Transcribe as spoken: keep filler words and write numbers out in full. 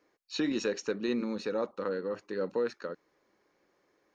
Sügiseks teeb linn uusi rattahoiukohti ka Poska.